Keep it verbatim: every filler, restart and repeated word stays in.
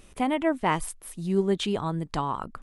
Senator Vest's eulogy on the dog.